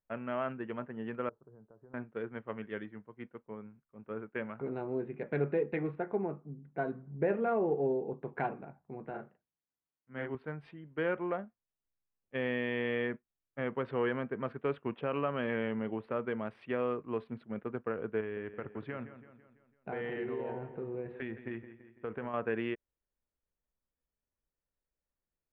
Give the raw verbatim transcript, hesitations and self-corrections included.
en una banda y yo mantenía yendo a las presentaciones, entonces me familiaricé un poquito con, con todo ese tema. Con la música. ¿Pero te, te gusta como tal verla o, o- o tocarla como tal? Me gusta en sí verla, eh, eh, pues obviamente más que todo escucharla, me, me gusta demasiado los instrumentos de, per- de percusión, La batería, todo pero eso. sí, sí, todo el tema batería.